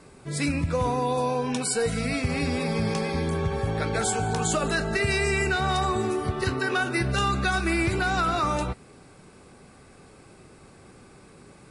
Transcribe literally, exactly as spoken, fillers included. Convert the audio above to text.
Sin conseguir cambiar su curso al destino y este maldito camino